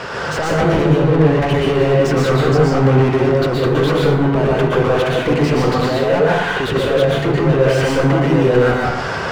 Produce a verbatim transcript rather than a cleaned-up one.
साथ ही संशोधन संबंधी राष्ट्रपति की समझ में आएगा, राष्ट्रपति को संबंधित